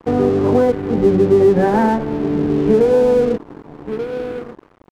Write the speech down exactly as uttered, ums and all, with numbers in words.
Quick to do that.